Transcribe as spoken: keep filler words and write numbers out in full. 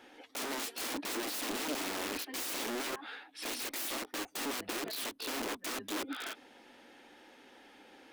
Amnesty International signe ces sections un canada de soutien au cas de